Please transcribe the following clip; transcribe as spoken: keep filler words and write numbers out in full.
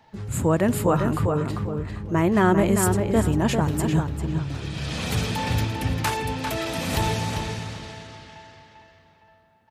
Vor den Vorhang holt. Mein Name ist Verena Schwarzinger.